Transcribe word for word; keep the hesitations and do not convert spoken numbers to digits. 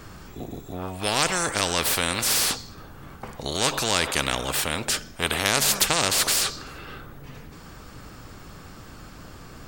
Water elephants look like an elephant. It has tusks.